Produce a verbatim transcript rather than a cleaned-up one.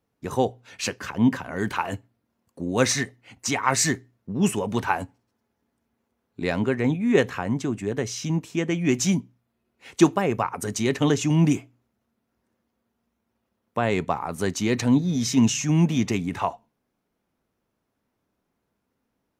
以后是侃侃而谈，国事家事无所不谈。两个人越谈就觉得心贴得越近，就拜把子结成了兄弟。拜把子结成异姓兄弟这一套，